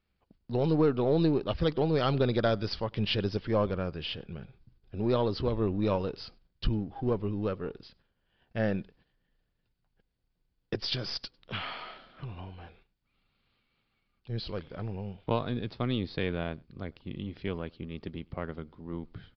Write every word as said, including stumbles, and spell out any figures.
The only way, the only way, I feel like the only way I'm gonna get out of this fucking shit is if we all get out of this shit, man. And we all is whoever we all is, to whoever whoever is. And it's just, I don't know, man. It's like, I don't know. Well, and it's funny you say that, like, you, you feel like you need to be part of a group